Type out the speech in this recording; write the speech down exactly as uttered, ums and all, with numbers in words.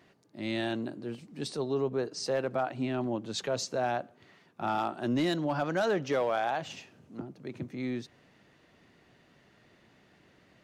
And there's just a little bit said about him. We'll discuss that. Uh, and then we'll have another Joash, not to be confused